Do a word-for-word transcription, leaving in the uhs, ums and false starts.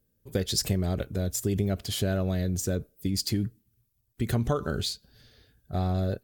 that just came out that's leading up to Shadowlands that these two become partners. Uh,